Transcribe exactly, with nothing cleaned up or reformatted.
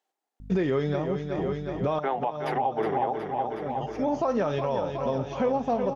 근데 여행을 하고 싶어. 나 그냥 막 들어가 버리거든요. 풍화산이 아니라 난 활화산 같은